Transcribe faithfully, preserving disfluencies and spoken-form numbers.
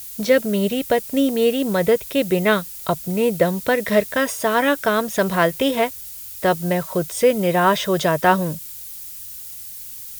जब मेरी पत्नी मेरी मदद के बिना अपने दम पर घर का सारा काम संभालती है तब मैं खुद से निराश हो जाता हूँ।